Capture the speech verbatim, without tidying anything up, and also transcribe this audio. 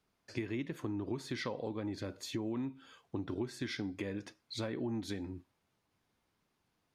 Die Rede von russischer Organisation und russischem Geld sei Unsinn.